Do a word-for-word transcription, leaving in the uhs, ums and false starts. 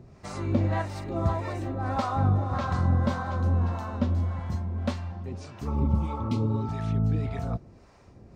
See that's going wrong. It's a big world if you're big enough.